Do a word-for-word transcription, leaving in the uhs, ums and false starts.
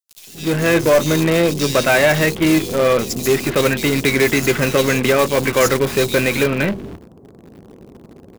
जो है गवर्नमेंट ने जो बताया है कि देश की sovereignty, integrity, defence of India और पब्लिक ऑर्डर को सेव करने के लिए उन्होंने